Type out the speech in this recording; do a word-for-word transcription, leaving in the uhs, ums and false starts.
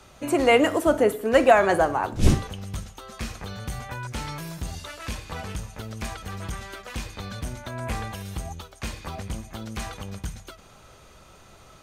Tillerini U F O testinde görme zamanı.